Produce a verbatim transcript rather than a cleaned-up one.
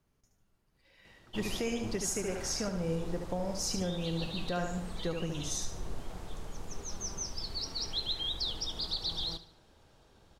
Je fais de sélectionner le bon synonyme d'un de Ries.